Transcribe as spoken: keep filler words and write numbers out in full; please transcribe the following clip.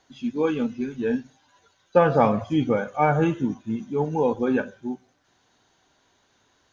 许多影评人赞赏剧本暗黑主题、幽默和演出。